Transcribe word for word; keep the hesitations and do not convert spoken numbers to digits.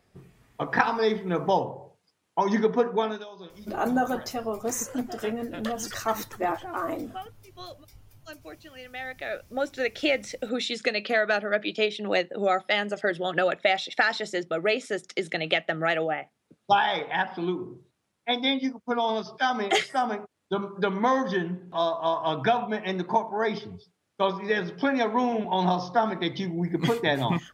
A combination of both. Oh, you could put one of those on each. Und andere Terroristen dringen in das Kraftwerk ein. Unfortunately, in America, most of the kids who she's going to care about her reputation with, who are fans of hers, won't know what fasc- fascist is, but racist is going to get them right away. Right, absolutely. And then you can put on her stomach, stomach the, the merging uh, uh, government and the corporations. Because there's plenty of room on her stomach that you we can put that on.